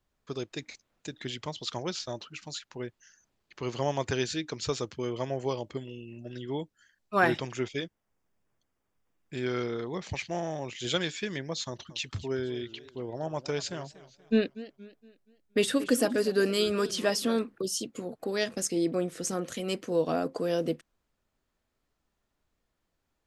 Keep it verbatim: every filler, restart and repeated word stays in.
Faudrait peut-être peut-être que j'y pense parce qu'en vrai, c'est un truc, je pense, qui pourrait, qui pourrait vraiment m'intéresser. Comme ça, ça pourrait vraiment voir un peu mon, mon niveau et le Ouais. temps que je fais. Et euh, ouais, franchement, je l'ai jamais fait, mais moi, c'est un truc qui pourrait, qui pourrait vraiment m'intéresser, hein. Mm. Mais je trouve que ça peut te donner une motivation aussi pour courir parce que bon, il faut s'entraîner pour euh, courir des